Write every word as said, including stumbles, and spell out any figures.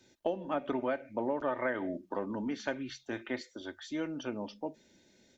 Hom ha trobat valor arreu, però només s'ha vist aquestes accions en els pobles.